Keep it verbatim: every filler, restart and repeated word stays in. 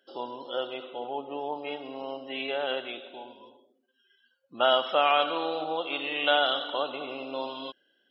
أن اخرجوا من دياركم ما فعلوه إلا قليل